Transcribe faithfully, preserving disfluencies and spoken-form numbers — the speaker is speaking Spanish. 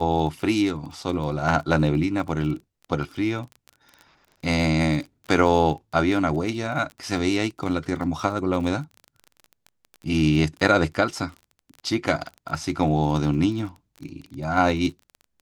o frío, solo la, la neblina por el, por el frío. eh, pero había una huella que se veía ahí con la tierra mojada, con la humedad, y es- era descalza, chica, así como de un niño. Y ya ahí